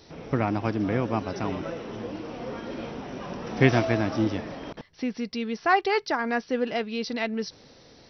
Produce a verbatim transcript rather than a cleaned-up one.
不然的话就没有辦法站穩，非常非常驚險。C C T V cited China Civil Aviation Administration